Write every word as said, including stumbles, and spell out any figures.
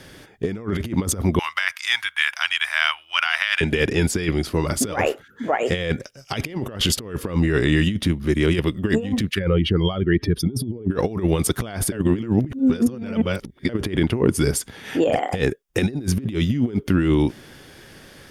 in order to keep myself from going back into debt, I need to have what I had in debt in savings for myself. Right, right. And I came across your story from your, your YouTube video. You have a great mm-hmm. YouTube channel. You shared a lot of great tips. And this was one of your older ones, a classic. Really, really, that's one that I'm gravitating towards this. Yeah. And, and in this video, you went through